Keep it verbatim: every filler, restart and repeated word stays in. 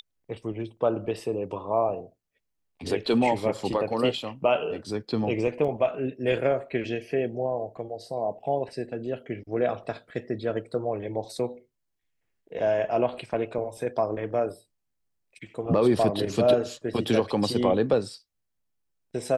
Il faut juste pas le baisser les bras et, et Exactement, tu faut, vas faut pas petit à qu'on petit. lâche, hein. Bah, euh, Exactement. exactement. Bah, l'erreur que j'ai fait moi en commençant à apprendre, c'est-à-dire que je voulais interpréter directement les morceaux, euh, alors qu'il fallait commencer par les bases. Tu Bah commences oui, faut, par t- les faut, t- bases faut petit à toujours commencer par les petit. bases. C'est ça.